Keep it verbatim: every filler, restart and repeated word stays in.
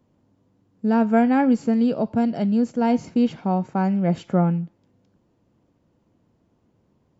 Laverna recently opened a new Sliced Fish Hor Fun restaurant